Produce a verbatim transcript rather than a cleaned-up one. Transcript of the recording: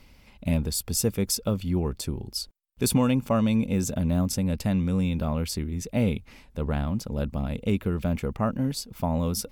and the specifics of your tools. This morning, Pharming is announcing a ten million dollars Series A. The round, led by Acre Venture Partners, follows